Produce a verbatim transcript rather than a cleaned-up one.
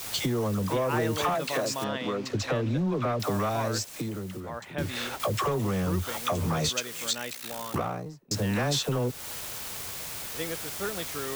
here on the Broadway the Podcast Network to tell you about the Rise Theater Directory, a program of maestros. Nice Rise is a national... I think this is certainly true.